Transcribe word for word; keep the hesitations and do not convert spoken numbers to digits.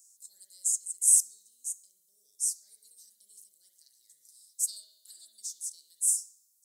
part of this is it's smoothies and bowls, right? We don't have anything like that here. So I love mission statements.